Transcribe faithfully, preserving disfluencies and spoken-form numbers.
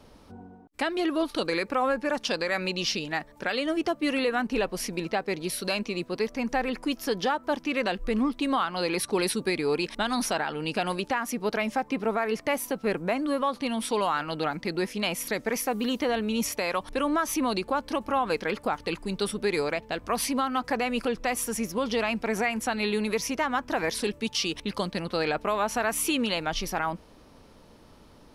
Cambia il volto delle prove per accedere a medicina. Tra le novità più rilevanti la possibilità per gli studenti di poter tentare il quiz già a partire dal penultimo anno delle scuole superiori. Ma non sarà l'unica novità, si potrà infatti provare il test per ben due volte in un solo anno durante due finestre prestabilite dal Ministero per un massimo di quattro prove tra il quarto e il quinto superiore. Dal prossimo anno accademico il test si svolgerà in presenza nelle università ma attraverso il P C. Il contenuto della prova sarà simile ma ci sarà un